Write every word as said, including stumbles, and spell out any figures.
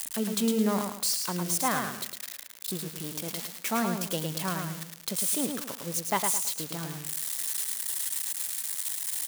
I do not understand, he repeated, trying to gain time, to think what was best to be done.